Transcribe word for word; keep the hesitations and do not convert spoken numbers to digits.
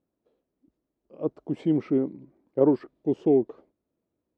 откусивши хороший кусок